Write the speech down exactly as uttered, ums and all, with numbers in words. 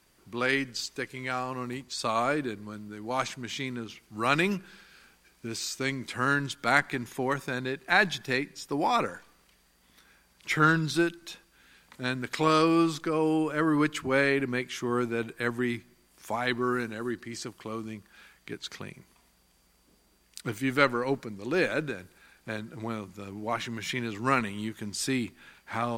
blades sticking out on each side, and when the washing machine is running, this thing turns back and forth and it agitates the water, churns it, and the clothes go every which way to make sure that every fiber and every piece of clothing gets clean. If you've ever opened the lid and, and when the washing machine is running, you can see how